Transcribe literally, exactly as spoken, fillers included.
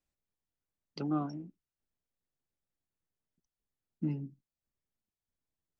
Đúng rồi. Ừ.